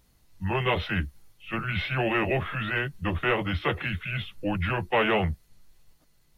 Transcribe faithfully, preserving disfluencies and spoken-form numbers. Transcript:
menacé. Celui-ci aurait refusé de faire des sacrifices au dieu Payan.